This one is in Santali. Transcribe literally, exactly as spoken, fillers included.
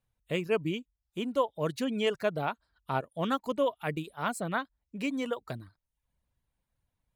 ᱮᱭ ᱨᱚᱵᱤ, ᱤᱧ ᱫᱚ ᱚᱨᱡᱚᱧ ᱧᱮᱞ ᱠᱟᱫᱟ ᱟᱨ ᱚᱱᱟ ᱠᱚᱫᱚ ᱟᱹᱰᱤ ᱟᱸᱥ ᱟᱱᱟᱜ ᱜᱮ ᱧᱮᱞᱚᱜ ᱠᱟᱱᱟ ᱾